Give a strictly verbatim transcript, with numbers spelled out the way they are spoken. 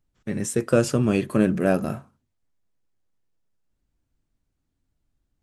En este caso me voy a ir con el Braga.